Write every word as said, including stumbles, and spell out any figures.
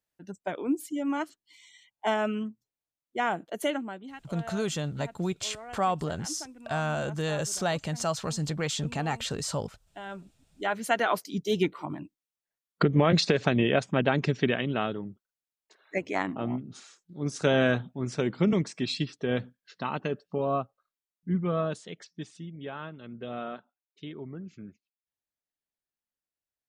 das bei uns hier macht. Ähm, ja, erzähl doch mal, wie hat conclusion, like which problems uh, the Slack and Salesforce integration can actually solve? Ähm, ja, wie seid ihr auf die Idee gekommen? Guten Morgen, Stefanie. Erstmal danke für die Einladung. Sehr gerne. Ähm, unsere, unsere Gründungsgeschichte startet vor über sechs bis sieben Jahren an der T U München.